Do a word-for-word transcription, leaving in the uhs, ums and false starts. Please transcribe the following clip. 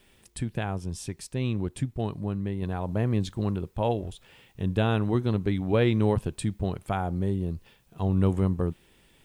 two thousand sixteen with two point one million Alabamians going to the polls. And, Don, we're going to be way north of two point five million on November